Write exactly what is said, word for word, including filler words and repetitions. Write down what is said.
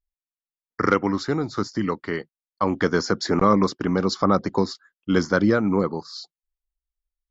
Revolución en su estilo que, aunque decepcionó a los primeros fanáticos, les daría nuevos.